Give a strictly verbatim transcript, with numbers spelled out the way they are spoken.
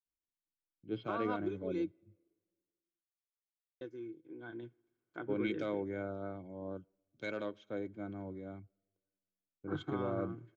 जो हाँ सारे हाँ गाने में बिल्कुल, एक वायलेंस। थी गाने, काफी बढ़िया बोनीता थे। हो गया, और पैराडॉक्स का एक गाना हो गया, फिर उसके हाँ बाद हाँ